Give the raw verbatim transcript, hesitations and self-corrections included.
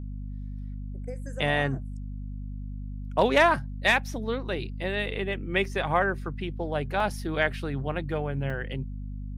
It pisses and off. Oh yeah, absolutely, and it, and it makes it harder for people like us who actually want to go in there and